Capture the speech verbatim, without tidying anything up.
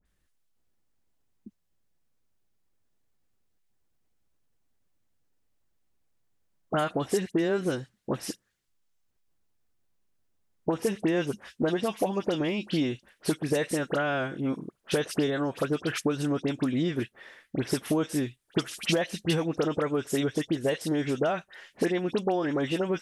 Ah, com certeza. Com cer- com certeza. Da mesma forma também que se eu quisesse entrar e eu estivesse querendo fazer outras coisas no meu tempo livre, e você fosse, se eu estivesse perguntando para você e você quisesse me ajudar, seria muito bom, né? Imagina